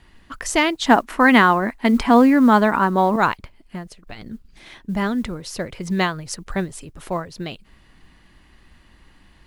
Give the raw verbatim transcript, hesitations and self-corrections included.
"Stand up for an hour and tell your mother I'm all right," answered Ben, bound to assert his manly supremacy before his mate.